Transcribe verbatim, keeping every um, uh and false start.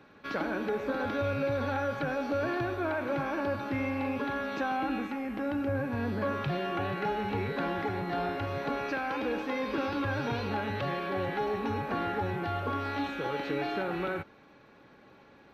चांद सा दुल्हा सब बराती, चांद सी दुल्हन खेल रही अंगना, चांद सी दुल्हन खेल रही अंगना। सोच समझ